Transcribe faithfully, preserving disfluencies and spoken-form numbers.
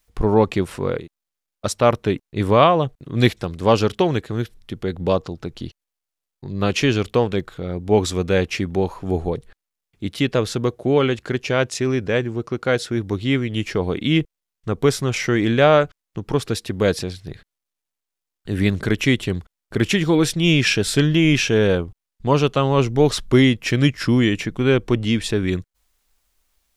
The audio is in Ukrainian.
пророків Астарти і Ваала. У них там два жертовники, у них типу як батл такий. На чий жертовник Бог зведе, чий Бог вогонь. І ті там себе колять, кричать цілий день, викликають своїх богів і нічого. І написано, що Ілля ну, просто стібеться з них. Він кричить їм, кричіть голосніше, сильніше, може там ваш Бог спить, чи не чує, чи куди подівся він.